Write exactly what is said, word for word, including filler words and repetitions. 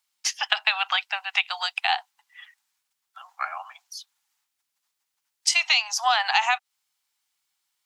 I would like them to take a look at. Well, by all means. Two things. One, I have